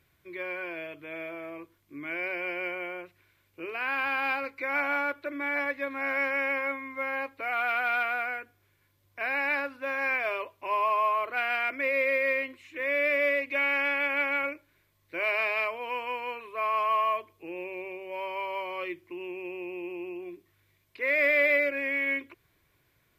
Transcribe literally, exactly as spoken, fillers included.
Gedel mes, lelket megy nem vetett, ezzel a reménységgel te hozzad, ó ajtunk. Kérünk,